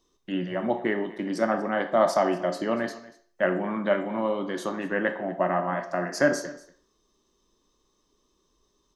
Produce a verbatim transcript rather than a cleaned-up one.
y digamos que utilizan alguna de estas habitaciones de alguno de, alguno de esos niveles como para establecerse.